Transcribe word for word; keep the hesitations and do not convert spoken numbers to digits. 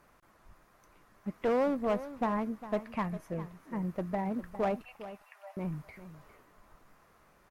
A tour was planned but cancelled, and the band quietly came to an end.